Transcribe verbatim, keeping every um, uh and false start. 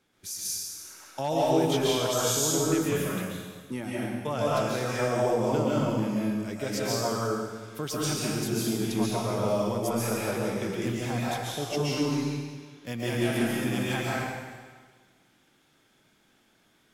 all of which are sort of different, yeah, yeah. but they are all well known, and I guess our first attempt at this would be to talk about ones that have like a big impact culturally, and maybe an impact